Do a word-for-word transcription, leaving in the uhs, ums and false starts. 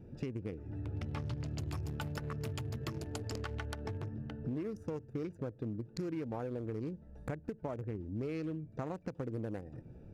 செய்திகள். New south Wales மற்றும் Victoria மாநிலங்களில் கட்டுப்பாடுகள் மேலும் தளர்த்தப்படுகின்றன.